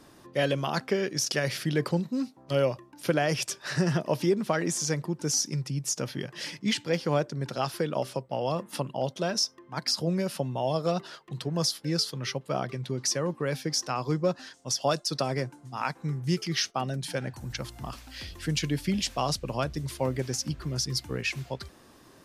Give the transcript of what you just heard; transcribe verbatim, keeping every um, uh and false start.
Geile Marke ist gleich viele Kunden? Naja, vielleicht. Auf jeden Fall ist es ein gutes Indiz dafür. Ich spreche heute mit Raphael Aufer-Bauer von Outlize, Max Runge vom Maurer und Thomas Friers von der Shopware-Agentur Xero-Graphics darüber, was heutzutage Marken wirklich spannend für eine Kundschaft macht. Ich wünsche dir viel Spaß bei der heutigen Folge des E-Commerce Inspiration Podcasts.